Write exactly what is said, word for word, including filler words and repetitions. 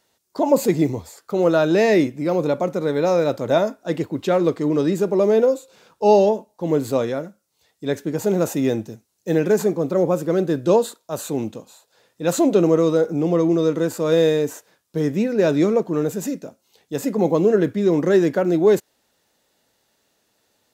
¿Cómo seguimos? ¿Como la ley, digamos, de la parte revelada de la Torá? Hay que escuchar lo que uno dice por lo menos, o como el Zohar. Y la explicación es la siguiente. En el rezo encontramos básicamente dos asuntos. El asunto número, de, número uno del rezo es pedirle a Dios lo que uno necesita. Y así como cuando uno le pide a un rey de carne y hueso,